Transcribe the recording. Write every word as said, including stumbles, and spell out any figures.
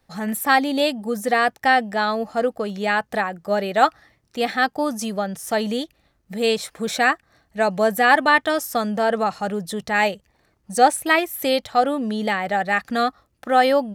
भन्सालीले गुजरातका गाउँहरूको यात्रा गरेर त्यहाँको जीवनशैली, वेशभूषा र बजारबाट सन्दर्भहरू जुटाए, जसलाई सेटहरू मिलाएर राख्न प्रयोग